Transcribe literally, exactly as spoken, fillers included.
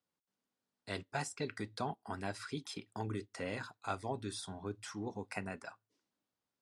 Elle passe quelque temps en Afrique et Angleterre avant de son retour au Canada.